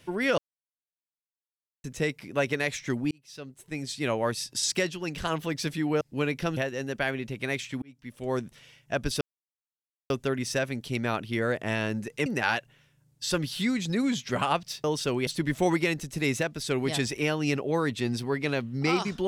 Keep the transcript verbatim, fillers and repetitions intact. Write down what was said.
for real. To take like an extra week, some things, you know, are scheduling conflicts, if you will, when it comes to end up having to take an extra week before episode thirty-seven came out here. And in that, some huge news dropped. Also, we have to, before we get into today's episode, which yeah. is Alien Origins, we're going to maybe oh. blow